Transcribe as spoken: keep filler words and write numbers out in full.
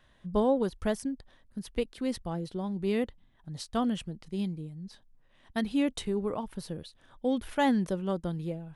Bull was present, conspicuous by his long beard, an astonishment to the Indians, and here too were officers, old friends of Laudonnière,